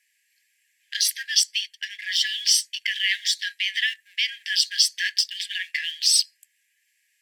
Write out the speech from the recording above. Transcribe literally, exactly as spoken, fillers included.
Està bastit amb rajols i carreus de pedra ben desbastats als brancals.